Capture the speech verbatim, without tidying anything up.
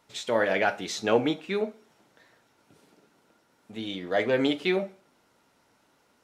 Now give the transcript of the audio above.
Story, I got the Snow Mikyu, the regular Mikyu,